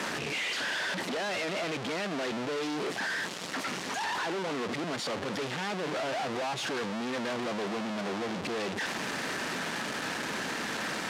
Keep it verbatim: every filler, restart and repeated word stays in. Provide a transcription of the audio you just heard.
Yeah, and, and again, like they, I don't want to repeat myself, but they have a, a, a roster of main event level women that are really good.